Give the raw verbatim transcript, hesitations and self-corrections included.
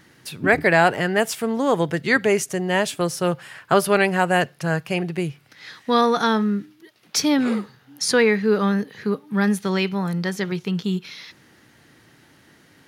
record out, and that's from Louisville, but you're based in Nashville, so I was wondering how that uh, came to be. Well, um, Tim Sawyer, who owns, who runs the label and does everything, he